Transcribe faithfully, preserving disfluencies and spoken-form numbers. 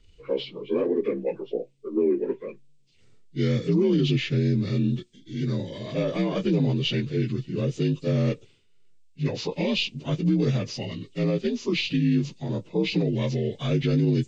customers. That would have been wonderful. It really would have been. Yeah, it really is a shame. And, you know, I, I think I'm on the same page with you. I think that, you know, for us, I think we would have had fun. And I think for Steve, on a personal level, I genuinely